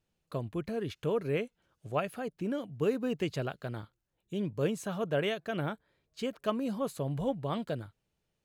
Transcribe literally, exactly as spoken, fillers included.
Computer store ᱨᱮ wifi ᱛᱤᱱᱟᱹᱜ ᱵᱟᱹᱭ ᱵᱟᱹᱭᱛᱮ ᱪᱟᱞᱟᱜ ᱠᱟᱱᱟ ᱤᱧ ᱵᱟᱹᱧ ᱥᱟᱦᱟᱣ ᱫᱟᱲᱮᱭᱟᱜ ᱠᱟᱱᱟ ᱾ ᱪᱮᱫ ᱠᱟᱹᱢᱤ ᱦᱚᱸ ᱥᱚᱢᱵᱷᱚᱵ ᱵᱟᱝ ᱠᱟᱱᱟ ᱾